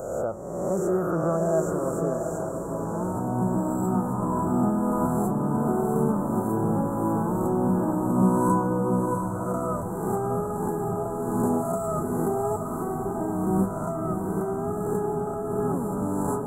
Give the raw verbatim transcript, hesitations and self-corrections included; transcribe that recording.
Thank you for joining us, and we'll see you next time.